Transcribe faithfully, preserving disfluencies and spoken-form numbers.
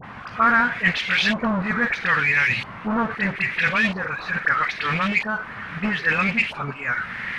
Ara ens presenta un llibre extraordinari, un autèntic treball de recerca gastronòmica dins de l'àmbit familiar.